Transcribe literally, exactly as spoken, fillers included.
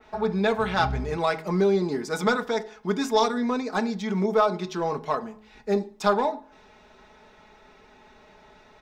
would never happen in like a million years. As a matter of fact, with this lottery money, I need you to move out and get your own apartment. And Tyrone,